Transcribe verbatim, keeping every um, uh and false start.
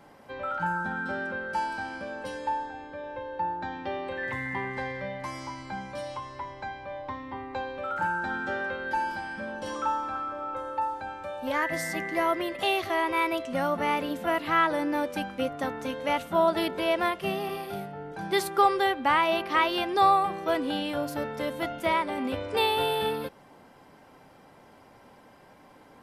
Ja, dus ik loop mijn eigen en ik loop bij die verhalen nood. Ik weet dat ik weer vol uit dimmer kind. Dus kom erbij, ik ga je nog een heel zo te vertellen. Ik niet.